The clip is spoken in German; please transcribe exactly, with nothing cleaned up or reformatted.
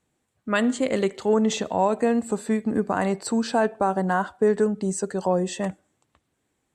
Manche elektronische Orgeln verfügen über eine zuschaltbare Nachbildung dieser Geräusche.